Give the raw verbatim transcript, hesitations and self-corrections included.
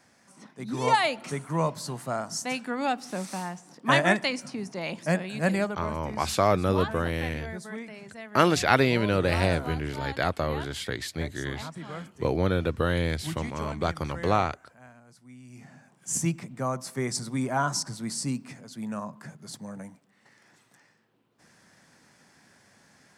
They grew Yikes. Up, they grew up so fast. They grew up so fast. My and, birthday's Tuesday. So and, you any other birthdays? Um, I saw another brand. Honestly, I didn't even know they had vendors like that. I thought it was just straight sneakers. But one of the brands Would from um, Black on the Block. Uh, as we seek God's face, as we ask, as we seek, as we knock this morning.